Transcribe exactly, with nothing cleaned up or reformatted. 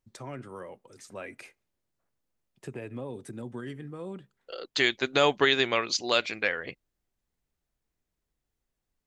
Tanjiro was like to that mode, to no breathing mode. Dude, the no breathing mode is legendary.